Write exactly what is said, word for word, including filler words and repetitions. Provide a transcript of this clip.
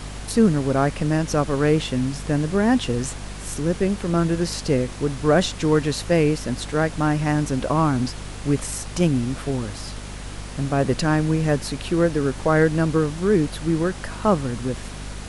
Sooner would I commence operations than the branches, slipping from under the stick, would brush George's face and strike my hands and arms with stinging force. And by the time we had secured the required number of roots, we were covered with